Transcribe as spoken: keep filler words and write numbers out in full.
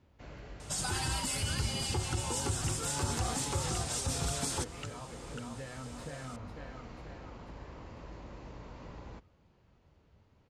Downtown.